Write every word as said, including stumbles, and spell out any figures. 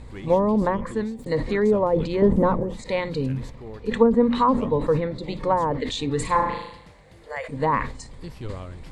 Moral maxims and ethereal ideas notwithstanding, it was impossible for him to be glad that she was happy like that. If you are